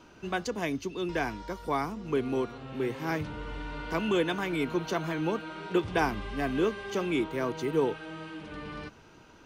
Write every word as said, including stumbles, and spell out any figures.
Ban chấp hành Trung ương Đảng các khóa mười một, mười hai. Tháng mười năm hai nghìn không trăm hai mươi mốt được Đảng, Nhà nước cho nghỉ theo chế độ.